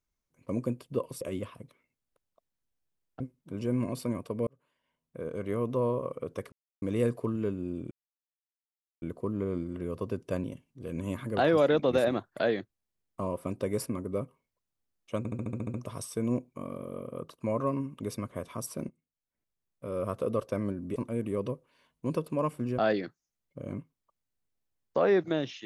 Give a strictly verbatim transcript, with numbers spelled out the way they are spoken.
انت ممكن تبدأ اصلا اي حاجة. الجيم اصلا يعتبر آه، رياضة تكميلية لكل ال... لكل الرياضات التانية، لان هي حاجة ايوه، بتحسن رضا دائمة، جسمك. ايوه. اه فانت جسمك ده عشان تحسنه، آه، تتمرن جسمك هيتحسن. آه، هتقدر تعمل بيه اي رياضة وانت بتتمرن في الجيم. ايوه. فاهم؟ طيب ماشي.